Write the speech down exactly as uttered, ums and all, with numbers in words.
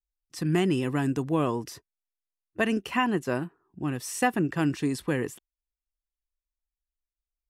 to many around the world. But in Canada, one of seven countries where it's